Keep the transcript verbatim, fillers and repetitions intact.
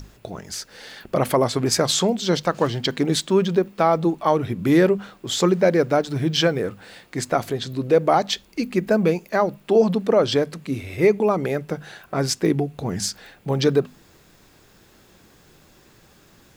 Para falar sobre esse assunto, já está com a gente aqui no estúdio o deputado Áureo Ribeiro, do Solidariedade do Rio de Janeiro, que está à frente do debate e que também é autor do projeto que regulamenta as stablecoins. Bom dia, deputado.